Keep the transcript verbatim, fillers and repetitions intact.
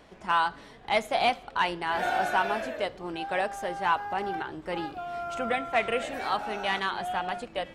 તથા એસએફઆઈના અસામાજિક તત્વોને કડક સજા આપવાની માંગ કરી. સ્ટુડન્ટ ફેડરેશન ઓફ ઇન્ડિયાના અસામાજિક તત્વો